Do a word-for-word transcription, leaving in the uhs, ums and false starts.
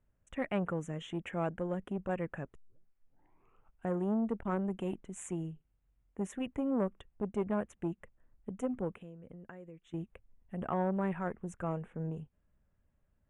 her ankles as she trod the lucky buttercups. I leaned upon the gate to see. The sweet thing looked, but did not speak. A dimple came in either cheek, and all my heart was gone from me.